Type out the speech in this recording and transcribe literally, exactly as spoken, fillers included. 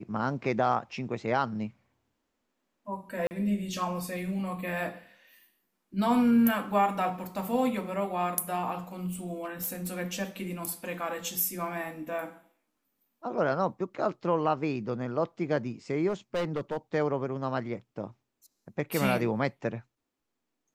ma anche da cinque sei anni. Ok, quindi diciamo sei uno che non guarda al portafoglio, però guarda al consumo, nel senso che cerchi di non sprecare eccessivamente. Allora, no, più che altro la vedo nell'ottica di se io spendo otto euro per una maglietta, perché me la Sì. devo mettere?